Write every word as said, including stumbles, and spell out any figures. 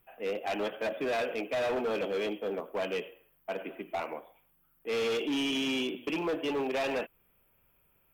eh, a nuestra ciudad en cada uno de los eventos en los cuales participamos. Eh, y Brinkmann tiene un gran